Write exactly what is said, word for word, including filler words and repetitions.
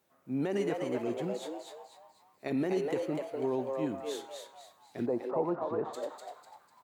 many different religions and many different worldviews, and they coexist